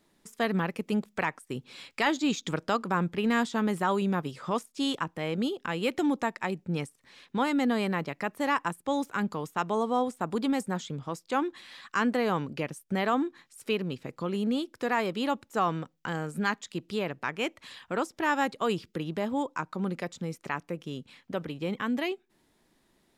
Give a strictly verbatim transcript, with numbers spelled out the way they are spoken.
Fair Marketing v praxi. Každý štvrtok vám prinášame zaujímavých hostí a témy a je tomu tak aj dnes. Moje meno je Naďa Kacera a spolu s Ankou Sabolovou sa budeme s naším hosťom Andrejom Gerstnerom z firmy Fecolini, ktorá je výrobcom e, značky Pierre Baguette, rozprávať o ich príbehu a komunikačnej stratégii. Dobrý deň, Andrej.